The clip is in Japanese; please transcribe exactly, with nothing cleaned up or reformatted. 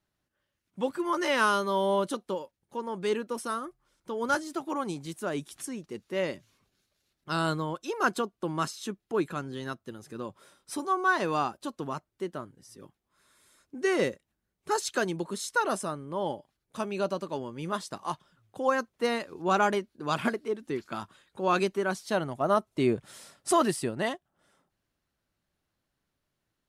僕もねあのー、ちょっとこのベルトさんと同じところに実は行き着いてて、あのー、今ちょっとマッシュっぽい感じになってるんですけど、その前はちょっと割ってたんですよ。で確かに僕設楽さんの髪型とかも見ました。あ、こうやって割られ割られてるというか、こう上げてらっしゃるのかなっていう。そうですよね。